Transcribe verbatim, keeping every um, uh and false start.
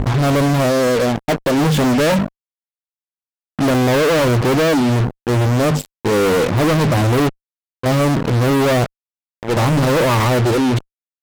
احنا لما حتى الموسم ده لما وقعوا كده الناس هجمت عليه، فاهم اللي هو يا جدعان هيقع عادي، ايه